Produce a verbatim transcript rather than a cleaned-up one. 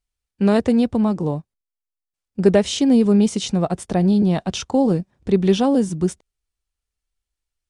Но это не помогло. Годовщина его месячного отстранения от школы приближалась с быстрым